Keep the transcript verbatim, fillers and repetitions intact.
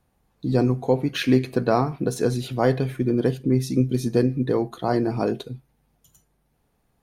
Janukowitsch legte dar, dass er sich weiter für den rechtmäßigen Präsidenten der Ukraine halte.